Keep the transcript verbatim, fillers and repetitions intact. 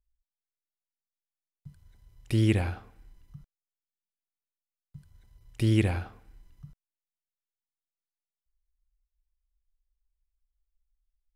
tira, tira.